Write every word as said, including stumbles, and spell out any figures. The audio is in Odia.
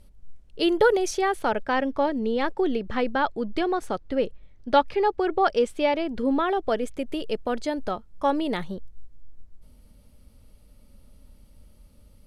ଇଣ୍ଡୋନେସିଆ ସରକାରଙ୍କ ନିଆଁକୁ ଲିଭାଇବା ଉଦ୍ୟମ ସତ୍ତ୍ୱେ ଦକ୍ଷିଣ-ପୂର୍ବ ଏସିଆରେ ଧୂମାଳ ପରିସ୍ଥିତି ଏପର୍ଯ୍ୟନ୍ତ କମିନାହିଁ ।